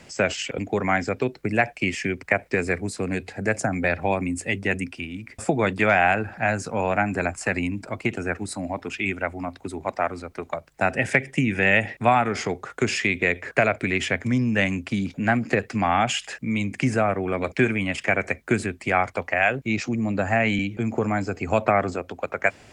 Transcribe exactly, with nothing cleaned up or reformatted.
szes önkormányzatot, hogy legkésőbb kétezer-huszonöt. december harmincegyedikéig fogadja el ez a rendelet szerint a kétezer-huszonhatos évre vonatkozó határozatokat. Tehát effektíve városok, községek, települések, mindenki nem tett mást, mint kizárólag a törvényes keretek között jártak el, és úgymond a helyi önkormányzati határozatokat, a